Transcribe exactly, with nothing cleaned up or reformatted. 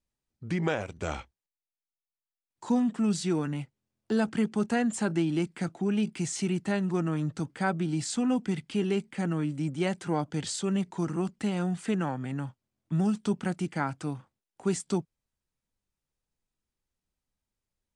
Di merda. Conclusione. La prepotenza dei leccaculi che si ritengono intoccabili solo perché leccano il di dietro a persone corrotte è un fenomeno molto praticato. Questo